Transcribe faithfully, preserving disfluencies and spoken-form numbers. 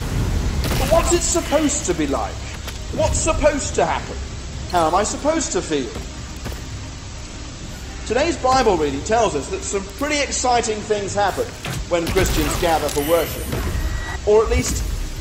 But what's it supposed to be like? What's supposed to happen? How am I supposed to feel? Today's Bible reading tells us that some pretty exciting things happen when Christians gather for worship. Or at least,